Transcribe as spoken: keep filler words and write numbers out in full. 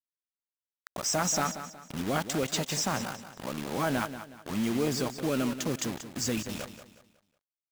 Kwa sasa ni watu wachache sana walioana wenye uwezo wa kuwa na mtoto zaidi.